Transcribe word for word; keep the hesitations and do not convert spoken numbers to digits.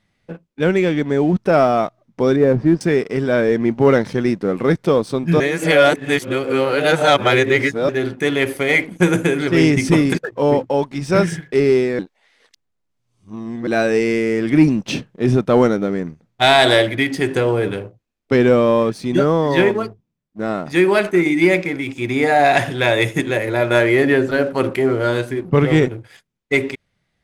La única que me gusta, podría decirse, es la de Mi Pobre Angelito. El resto son todos... De ese antes, no, no, era esa pared que del Telefe del Sí, sí. O, o quizás eh, la del Grinch. Esa está buena también. Ah, la del Grinch está buena. Pero si yo, no... Yo igual, nada. Yo igual te diría que elegiría la de la, de la navideña. ¿Sabes por qué? Me va a decir. ¿Por no, qué? Es que